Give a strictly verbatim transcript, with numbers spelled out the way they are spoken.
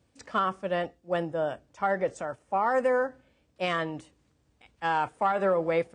confident when the targets are farther and uh, farther away from